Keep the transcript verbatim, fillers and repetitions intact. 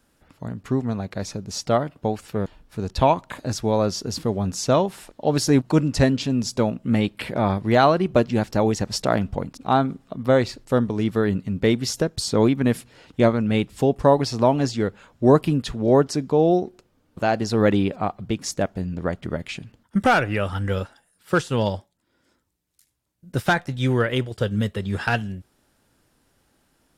for improvement, like I said at the start, both for, for the talk as well as, as for oneself. Obviously, good intentions don't make uh, reality, but you have to always have a starting point. I'm a very firm believer in, in baby steps. So even if you haven't made full progress, as long as you're working towards a goal, that is already a big step in the right direction. I'm proud of you, Alejandro. First of all, the fact that you were able to admit that you hadn't